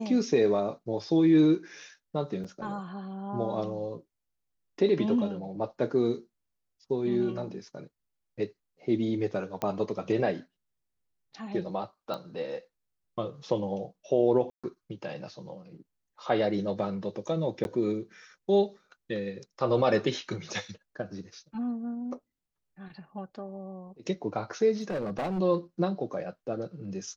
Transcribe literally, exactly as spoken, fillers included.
級生はもうそういう、なんていうんですかね、もうあの、テレビとかでも全くそういう、なんていうんですかね、ヘビーメタルのバンドとか出ないっていうのもあったんで、はい、まあ、その、ホーロックみたいな、その、流行りのバンドとかの曲を、えー、頼まれて弾くみたいな感じでした。うん、なるほど。結構学生時代はバンド何個かやったんです